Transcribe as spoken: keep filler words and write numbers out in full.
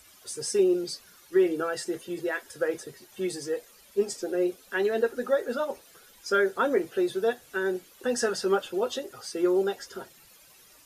the seams really nicely if you use the activator, because it fuses it instantly and you end up with a great result. So I'm really pleased with it, and thanks ever so much for watching. I'll see you all next time.